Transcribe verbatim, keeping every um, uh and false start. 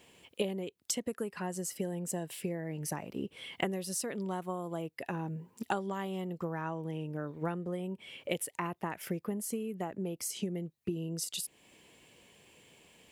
And it typically causes feelings of fear or anxiety. And there's a certain level, like um, a lion growling or rumbling. It's at that frequency that makes human beings just